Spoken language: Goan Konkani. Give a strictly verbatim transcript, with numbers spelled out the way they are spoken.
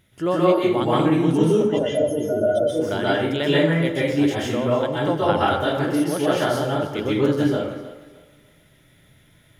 इतलो एक वांगडी मजूर पक्षाचो फुडारी क्लेमेंट ऍटली आशिल्लो आनी तो भारताखातीर स्वशासना प्रतिबद्ध जालो.